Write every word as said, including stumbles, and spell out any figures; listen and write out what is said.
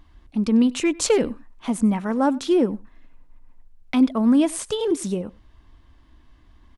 And Dimitri, too, has never loved you, and only esteems you.